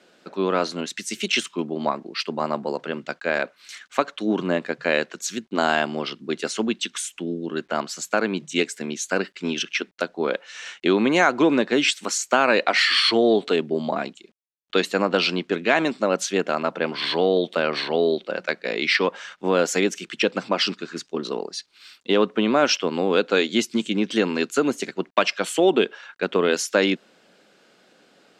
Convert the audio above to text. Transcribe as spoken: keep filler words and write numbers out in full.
такую разную специфическую бумагу, чтобы она была прям такая фактурная какая-то, цветная, может быть, особой текстуры, там, со старыми текстами, из старых книжек, что-то такое. И у меня огромное количество старой, аж желтой бумаги. То есть она даже не пергаментного цвета, она прям желтая-желтая такая. Еще в советских печатных машинках использовалась. И я вот понимаю, что ну, это есть некие нетленные ценности, как вот пачка соды, которая стоит